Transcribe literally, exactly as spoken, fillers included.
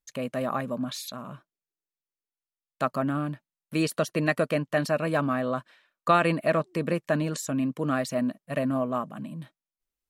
skeitä ja aivomassaa. Takanaan, viistosti näkökenttänsä rajamailla, Kaarin erotti Britta Nilssonin punaisen Renault Lavanin.